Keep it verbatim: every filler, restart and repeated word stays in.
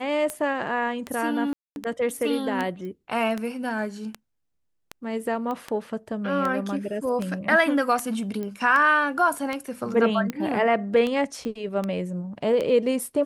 começa a entrar na Sim, fase da terceira sim, idade. é verdade. Mas é uma fofa também, ela é Ai, uma que fofa. gracinha. Ela ainda gosta de brincar. Gosta, né? Que você falou da Brinca, bolinha. ela é bem ativa mesmo. É, Eles têm